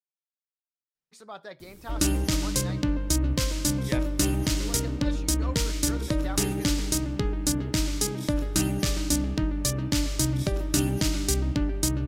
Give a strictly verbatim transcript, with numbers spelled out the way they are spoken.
About that game, Todd. Yeah. Like, unless you know for sure that McCaffrey's